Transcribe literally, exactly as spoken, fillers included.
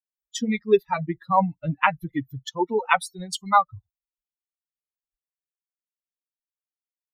Tunnicliffe had become an advocate for total abstinence from alcohol.